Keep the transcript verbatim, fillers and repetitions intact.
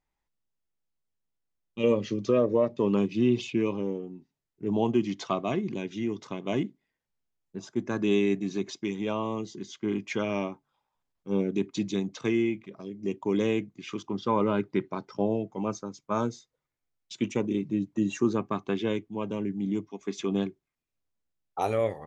Alors, je voudrais avoir ton avis sur euh, le monde du travail, la vie au travail. Est-ce que tu as des, des expériences? Est-ce que tu as euh, des petites intrigues avec des collègues, des choses comme ça, voilà, avec tes patrons? Comment ça se passe? Est-ce que tu as des, des- des choses à partager avec moi dans le milieu professionnel?